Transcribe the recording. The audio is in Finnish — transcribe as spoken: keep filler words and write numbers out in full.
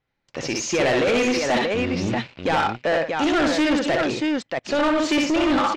siis siellä leirissä, siellä leirissä ja, ja, ja ihan syystäkin. syystäkin. Se on ollut siis niin